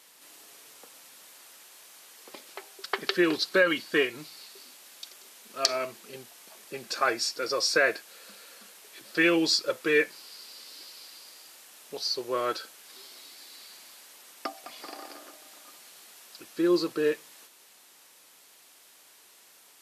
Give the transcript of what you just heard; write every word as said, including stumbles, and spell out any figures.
It feels very thin um, in, in taste, as I said. It feels a bit, what's the word? It feels a bit